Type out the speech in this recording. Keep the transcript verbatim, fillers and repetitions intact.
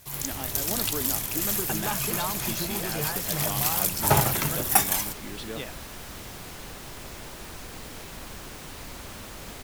Now, I, I want to bring up, do you remember the matches P C ads that had Don Hodgson not too long, a few years ago? Yeah.